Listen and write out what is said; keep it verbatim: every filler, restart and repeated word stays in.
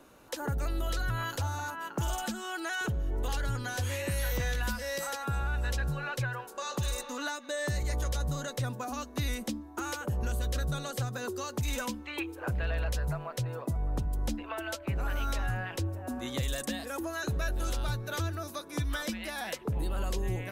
cargándola por una, por una vez. Ah, de ese culo quiero un poquito. Tú la ves y el choca duro tiempo es hockey. Ah, los secretos los sabe el coqui. La tele y la Z estamos activos. Dímelo, quita ah. D J Ledez. Quiero poner tus patronos, fucking make it. Dímelo, Gu.